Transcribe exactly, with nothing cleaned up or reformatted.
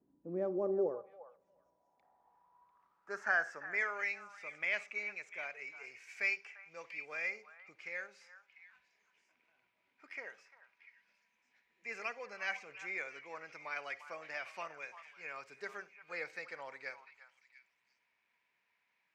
And we have one more. This has some mirroring, some masking. It's got a, a fake Milky Way. Who cares? Who cares? These are not going to National Geo. They're going into my like phone to have fun with. You know, it's a different way of thinking altogether.